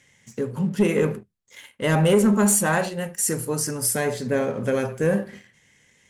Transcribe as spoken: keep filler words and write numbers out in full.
Eu comprei. eu- É a mesma passagem, né? Que se eu fosse no site da, da Latam.